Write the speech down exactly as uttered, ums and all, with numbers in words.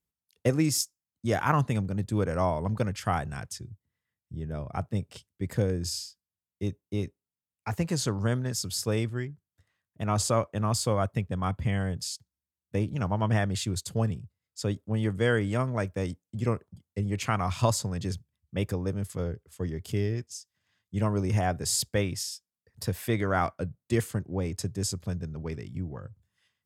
At least, yeah, I don't think I'm gonna do it at all. I'm gonna try not to. You know, I think because it it I think it's a remnants of slavery. And also and also I think that my parents, they, you know, my mom had me, she was twenty. So when you're very young like that, you don't, and you're trying to hustle and just make a living for for your kids, you don't really have the space to figure out a different way to discipline than the way that you were.